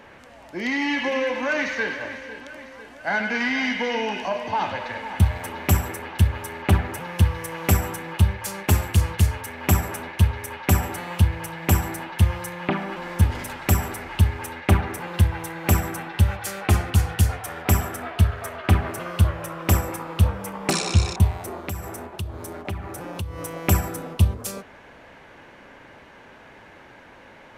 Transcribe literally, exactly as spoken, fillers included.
The evil of racism and the evil of poverty.